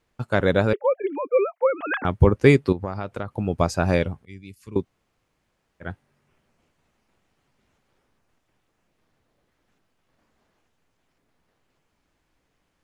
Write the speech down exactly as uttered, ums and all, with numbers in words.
las carreras de cuatrimoto las puede manejar por ti y tú vas atrás como pasajero y disfrutas.